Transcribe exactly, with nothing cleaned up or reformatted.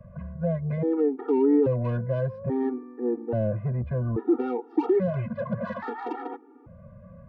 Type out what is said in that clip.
That game in Korea where guys stand and uh, hit each other with belts. Yeah.